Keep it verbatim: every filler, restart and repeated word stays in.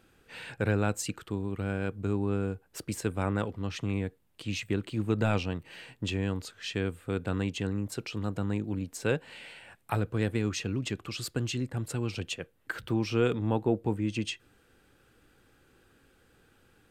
relacji, które były spisywane odnośnie jakichś wielkich wydarzeń dziejących się w danej dzielnicy czy na danej ulicy, ale pojawiają się ludzie, którzy spędzili tam całe życie, którzy mogą powiedzieć: